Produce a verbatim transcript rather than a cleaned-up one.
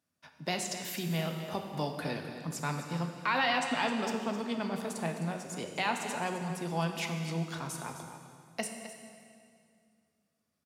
Best Female Pop Vocal. Und zwar mit ihrem allerersten Album, das muss man wirklich nochmal festhalten. Ne? Das ist ihr erstes Album und sie räumt schon so krass ab. Es